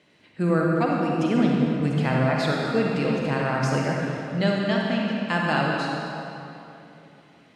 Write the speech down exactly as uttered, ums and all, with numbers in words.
who are probably dealing with cataracts or could deal with cataracts later, know nothing about